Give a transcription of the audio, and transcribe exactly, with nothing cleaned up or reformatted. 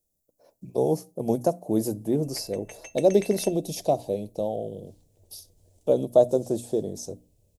Nossa, é muita coisa, Deus do céu. Ainda bem que eu não sou muito de café, então pra- não faz tanta diferença.